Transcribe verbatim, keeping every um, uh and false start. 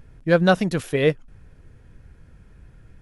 You have nothing to fear.